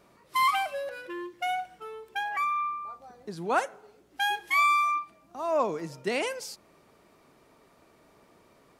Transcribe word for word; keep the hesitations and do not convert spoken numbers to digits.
Is what? Oh, is dance?